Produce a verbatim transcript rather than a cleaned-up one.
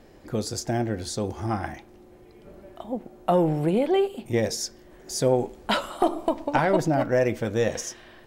because the standard is so high. Oh, oh really? Yes. So I was not ready for this.